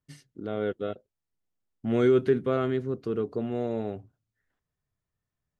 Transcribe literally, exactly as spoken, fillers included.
la verdad. Muy útil para mi futuro como,